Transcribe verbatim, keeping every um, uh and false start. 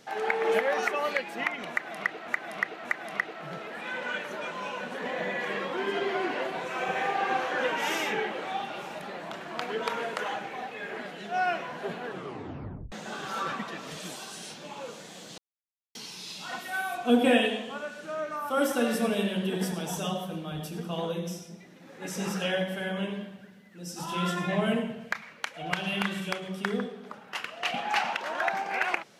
Eric's on the team. Okay, first I just want to introduce myself and my two colleagues. This is Eric Fairman, this is Jason Horn, and my name is Joe McHugh.